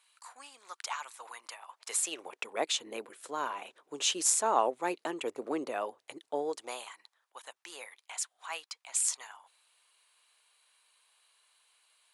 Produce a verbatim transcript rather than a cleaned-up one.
Queen looked out of the window to see in what direction they would fly when she saw right under the window an old man with a beard as white as snow.